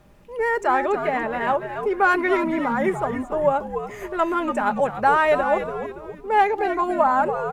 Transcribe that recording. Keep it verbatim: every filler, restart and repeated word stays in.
แม่จ๋าก็แก่แล้วที่บ้านก็ยังมีหมาอีกสองตัวลำพังจ๋าอดได้แล้วแม่ก็เป็นเบาหวาน